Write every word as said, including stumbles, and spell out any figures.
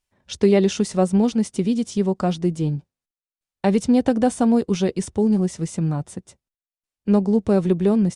что я лишусь возможности видеть его каждый день. А ведь мне тогда самой уже исполнилось восемнадцать. Но глупая влюбленность